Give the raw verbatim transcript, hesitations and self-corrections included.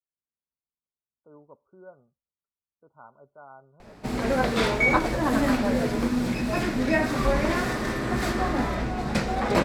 ติวกับเพื่อนไปถามอาจารย์ให้อาจารย์